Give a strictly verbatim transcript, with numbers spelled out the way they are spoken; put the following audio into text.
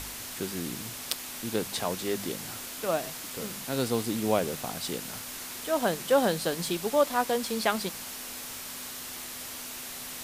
就是一个桥接点啊。对对、嗯，那个时候是意外的发现啊，就很就很神奇。不过它跟清香型